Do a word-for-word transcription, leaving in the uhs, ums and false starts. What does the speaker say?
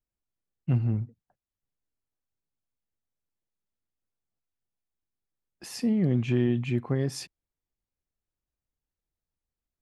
Uhum. Sim, de de conheci